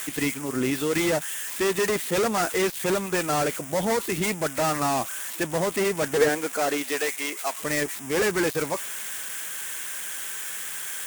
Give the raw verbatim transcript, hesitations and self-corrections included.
ਤਰੀਕ ਨੂੰ ਰਿਲੀਜ਼ ਹੋ ਰਹੀ ਆ ਤੇ ਜਿਹੜੀ ਫਿਲਮ ਆ ਇਸ ਫਿਲਮ ਦੇ ਨਾਲ ਇੱਕ ਬਹੁਤ ਹੀ ਵੱਡਾ ਨਾਂ ਤੇ ਬਹੁਤ ਹੀ ਵੱਡੇ ਵਿਅੰਗਕਾਰੀ ਜਿਹੜੇ ਕਿ ਆਪਣੇ ਵੇਲੇ ਵੇਲੇ ਸਿਰਫ